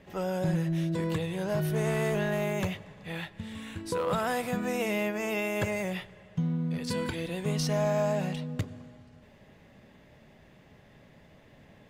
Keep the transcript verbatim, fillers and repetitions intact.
But you give you that feeling, yeah, so I can be me. It's okay to be sad.